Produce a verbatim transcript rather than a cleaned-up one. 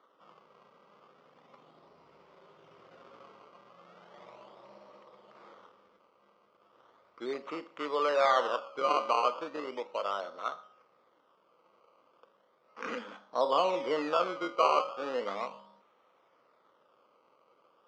केचित् केवलया भक्त्या वासुदेव परायणा अभं घिन्नन्ति तास्तेन